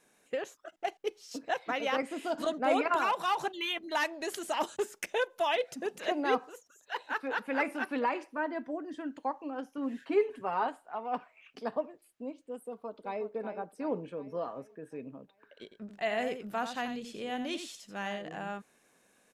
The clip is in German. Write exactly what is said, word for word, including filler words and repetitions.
hilfreich. Weil ja, so, so ein Boot ja. braucht auch ein Leben lang, bis es ausgebeutet genau. ist. Vielleicht, so, vielleicht war der Boden schon trocken, als du ein Kind warst, aber ich glaube jetzt nicht, dass er vor drei Generationen schon so ausgesehen hat. Äh, wahrscheinlich eher nicht, weil äh,